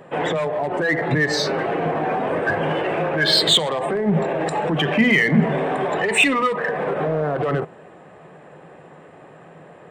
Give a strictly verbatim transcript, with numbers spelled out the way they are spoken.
So I'll take this, this sort of thing, put your key in. If you look, uh, I don't have